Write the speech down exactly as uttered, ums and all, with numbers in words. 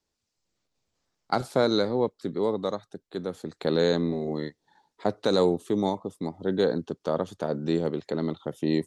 عارفة اللي هو بتبقي واخدة راحتك كده في الكلام، وحتى لو في مواقف محرجة انت بتعرفي تعديها بالكلام الخفيف